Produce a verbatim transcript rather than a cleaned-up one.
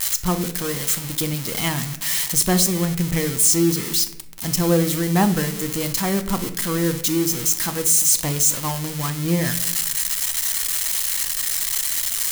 public career from beginning to end, especially when compared with Caesar's, until it is remembered that the entire public career of Jesus covers the space of only one year.